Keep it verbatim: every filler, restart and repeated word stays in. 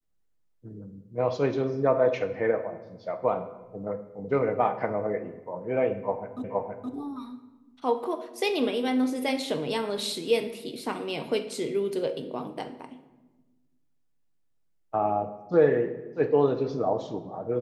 嗯，没有，所以就是要在全黑的环境下，不然我们我们就没办法看到那个荧光，因为那荧光很荧光很哦，好酷！所以你们一般都是在什么样的实验体上面会植入这个荧光蛋白？啊、最最多的就是老鼠嘛，就是